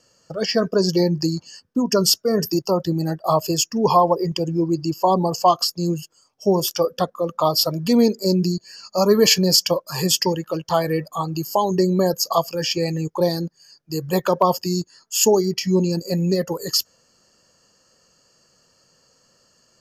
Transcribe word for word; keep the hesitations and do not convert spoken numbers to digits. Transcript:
Russian President the Putin spent the thirty minutes of his two-hour interview with the former Fox News host Tucker Carlson, giving in the revisionist historical tirade on the founding myths of Russia and Ukraine, the breakup of the Soviet Union and NATO.